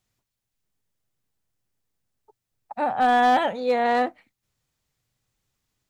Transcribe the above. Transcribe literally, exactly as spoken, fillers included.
Heeh, iya.